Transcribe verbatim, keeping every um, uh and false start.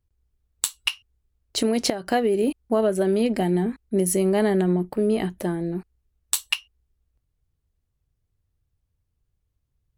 Kimwe cya kabiri wabaza migana ni zingana na makumi atanu.